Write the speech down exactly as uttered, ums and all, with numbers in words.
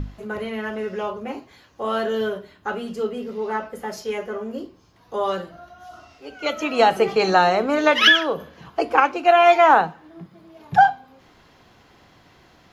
बने रहना मेरे ब्लॉग में, और अभी जो भी होगा आपके साथ शेयर करूंगी। और ये क्या चिड़िया से खेल रहा है मेरे लड्डू, काटी कराएगा।